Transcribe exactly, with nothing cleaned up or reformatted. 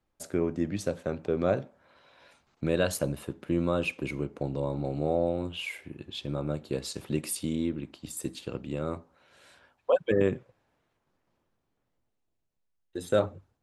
Parce qu'au début, ça fait un peu mal. Mais là, ça me fait plus mal. Je peux jouer pendant un moment. Je suis- J'ai ma main qui est assez flexible, qui s'étire bien. Ouais, mais c'est ça.